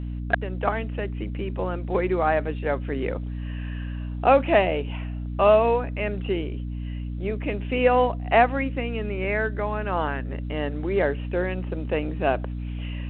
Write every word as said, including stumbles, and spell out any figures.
and darn sexy people, and boy, do I have a show for you. Okay, O M G. You can feel everything in the air going on, and we are stirring some things up.